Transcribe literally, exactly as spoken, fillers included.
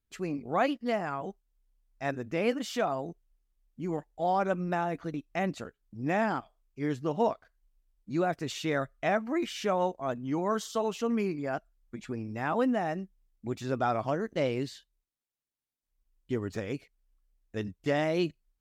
between right now and the day of the show, you are automatically entered. Now, here's the hook. You have to share every show on your social media between now and then, which is about one hundred days, give or take, the day